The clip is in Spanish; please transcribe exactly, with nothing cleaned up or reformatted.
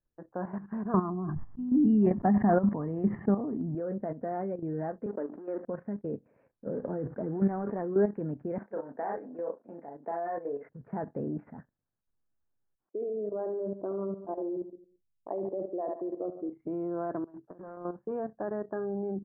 Esto es enfermo, mamá. Sí, he pasado por eso y yo encantada de ayudarte. Cualquier cosa que, o, o alguna otra duda que me quieras preguntar, yo encantada de escucharte, Isa. Sí, igual estamos ahí, ahí te platico si sí duermes, pero sí estaré también